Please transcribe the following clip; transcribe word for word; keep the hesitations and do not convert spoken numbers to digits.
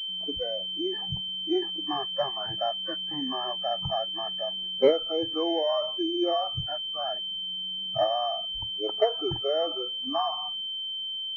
today. It, it's Montgomery, about fifteen miles outside Montgomery. F H O R T E R? That's right. Uh, the picture says it's not